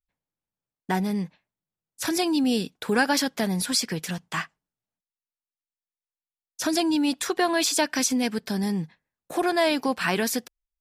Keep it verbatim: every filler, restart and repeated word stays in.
나는 선생님이 돌아가셨다는 소식을 들었다. 선생님이 투병을 시작하신 해부터는 코로나십구 바이러스